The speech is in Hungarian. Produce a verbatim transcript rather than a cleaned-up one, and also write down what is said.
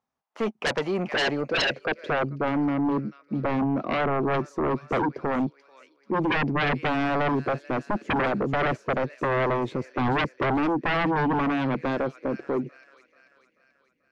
cikket, egy interjút veled kapcsolatban, amiben arról volt szó, hogy te itthon ügyvéd voltál, elutaztál Szicíliába, beleszerettél, és aztán jöttél, mentél, még nem elhatároztad, hogy